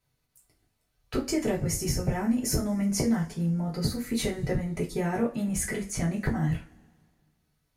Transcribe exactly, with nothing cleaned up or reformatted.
Tutti e tre questi sovrani sono menzionati in modo sufficientemente chiaro in iscrizioni Khmer.